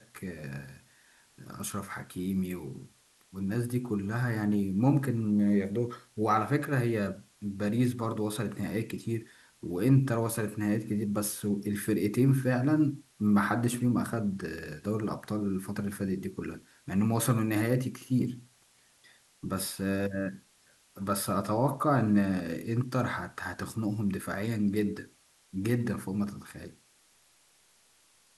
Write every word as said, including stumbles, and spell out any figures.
آه، أشرف حكيمي و... والناس دي كلها يعني ممكن ياخدوه. وعلى فكرة هي باريس برضو وصلت نهائيات كتير، وإنتر وصلت نهائيات كتير، بس الفرقتين فعلا ما حدش فيهم أخد دوري الأبطال الفترة اللي فاتت دي كلها، مع إنهم وصلوا النهائيات كتير. بس بس أتوقع إن إنتر هت... هتخنقهم دفاعيا جدا جدا فوق ما تتخيل.